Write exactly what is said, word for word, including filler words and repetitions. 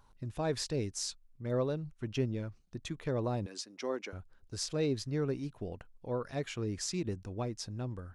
In five states, Maryland, Virginia, the two Carolinas, and Georgia, the slaves nearly equaled, or actually exceeded, the whites in number.